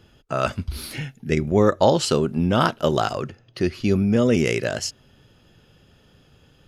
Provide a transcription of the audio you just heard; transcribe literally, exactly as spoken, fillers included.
Uh, they were also not allowed to humiliate us.